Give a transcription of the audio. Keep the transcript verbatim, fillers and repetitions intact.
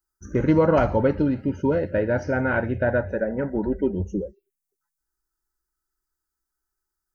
Zirriborroak hobetu dituzue eta idazlana argitaratzeraino burutu duzue.